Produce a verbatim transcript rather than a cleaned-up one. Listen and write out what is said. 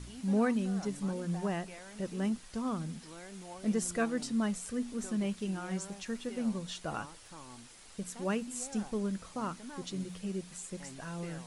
Morning, dismal and wet, at length dawned, and discovered to my sleepless and aching eyes the church of Ingolstadt, its white steeple and clock which indicated the sixth hour.